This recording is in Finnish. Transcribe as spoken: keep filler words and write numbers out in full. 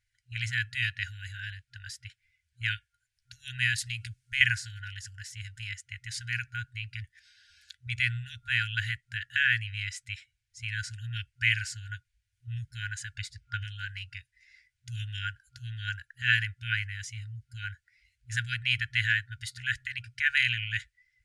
ja lisää työtehoa ihan älyttömästi. Ja tuo myös niin kuin persoonallisuuden siihen viestiin, että jos sä vertaat niin kuin, miten nopea on lähettää ääniviesti, siinä on sun oma persoona mukana, sä pystyt tavallaan niin kuin tuomaan, tuomaan äänenpaineja siihen mukaan. Ja sä voit niitä tehdä, että mä pystyn lähteä niin kuin kävelylle